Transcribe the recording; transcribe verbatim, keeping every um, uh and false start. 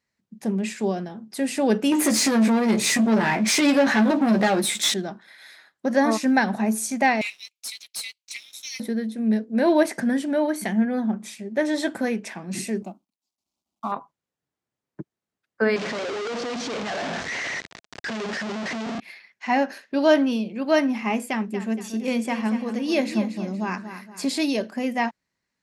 怎么说呢？就是我第一次吃的时候有点吃不来，是一个韩国朋友带我去吃的。我当哦。时满怀期待，觉得就没有没有我可能是没有我想象中的好吃，但是是可以尝试的。好。可以可以，我都先写下来了。可以可以可以。还有如果你如果你还想比如说体验一下韩国的夜生活的话，其实也可以在